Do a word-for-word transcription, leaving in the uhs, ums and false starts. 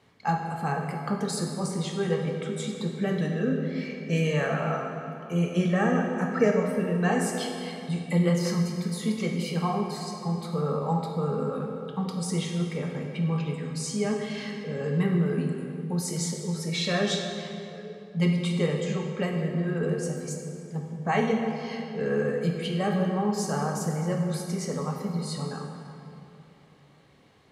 Ah, enfin, q quand elle se brosse les cheveux, elle avait tout de suite plein de nœuds et heu et et là, après avoir fait le masque, du elle a senti tout de suite la différence entre entre, heu, entre ses cheveux qu'elle enfin et puis moi je l'ai vu aussi, hein, heu, même, heu, au sé au séchage, d'habitude elle a toujours plein de nœuds, heu, ça fait un peu paille, heu et puis là vraiment ça ça les a boostés, ça leur a fait du surlin.